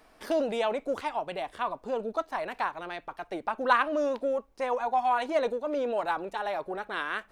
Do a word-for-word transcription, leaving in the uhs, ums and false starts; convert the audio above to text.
ครึ่งเดียวนี่กูแค่ออกไปแดกข้าวกับเพื่อนกูก็ใส่หน้ากากอนามัยปกติปะกูล้างมือกูเจลแอลกอฮอล์อะไรเหี้ยอะไรกูก็มีหมดอ่ะมึงจะอะไรกับกูนักหนา